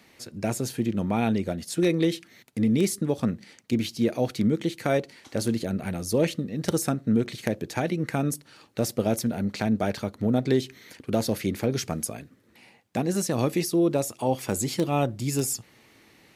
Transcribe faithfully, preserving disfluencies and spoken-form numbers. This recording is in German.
Das ist für die Normalanleger nicht zugänglich. In den nächsten Wochen gebe ich dir auch die Möglichkeit, dass du dich an einer solchen interessanten Möglichkeit beteiligen kannst. Das bereits mit einem kleinen Beitrag monatlich. Du darfst auf jeden Fall gespannt sein. Dann ist es ja häufig so, dass auch Versicherer dieses